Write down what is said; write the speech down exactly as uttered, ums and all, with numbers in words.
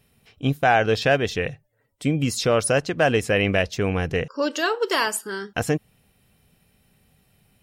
این فردا شبشه. تو این بیست و چهار ساعت چه بلایی سر این بچه اومده؟ کجا بوده اصلا؟ اصلا